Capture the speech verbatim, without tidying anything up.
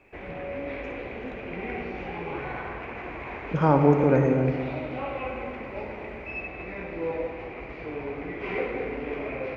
हाँ वो तो रहेगा।